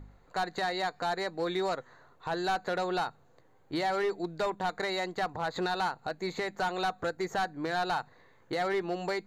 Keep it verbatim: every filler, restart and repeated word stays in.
सरकारच्या या कार्यबोलीवर हल्ला चढवला। यावेळी उद्धव ठाकरे यांच्या भाषणाला अतिशय चांगला प्रतिसाद मिळाला। यावेळी मुंबईत